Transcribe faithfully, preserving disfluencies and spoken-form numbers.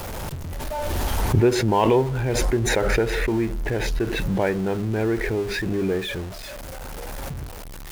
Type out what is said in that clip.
This model has been successfully tested by numerical simulations.